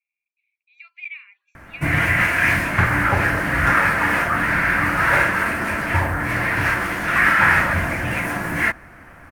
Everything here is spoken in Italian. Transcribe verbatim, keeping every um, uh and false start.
Gli operai